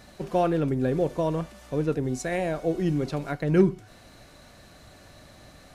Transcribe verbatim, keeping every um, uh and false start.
một con nên là mình lấy một con thôi. Còn bây giờ thì mình sẽ all in vào trong Akainu.